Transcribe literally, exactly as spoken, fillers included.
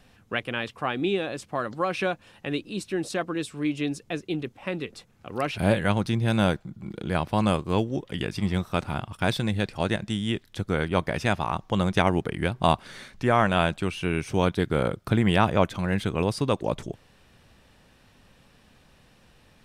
recognized Crimea as part of Russia and the eastern separatist regions as independent. Russia. 哎，然后今天呢，两方的俄乌也进行和谈，还是那些条件。第一，这个要改宪法，不能加入北约啊。第二呢，就是说这个克里米亚要承认是俄罗斯的国土。